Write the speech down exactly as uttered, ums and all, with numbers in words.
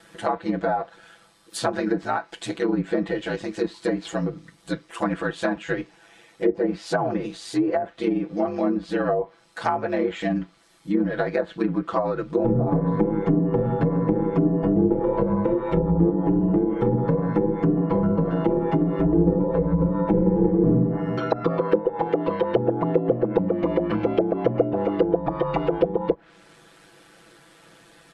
talking about something that's not particularly vintage. I think this dates from the twenty-first century. It's a Sony C F D one one zero combination unit. I guess we would call it a boombox.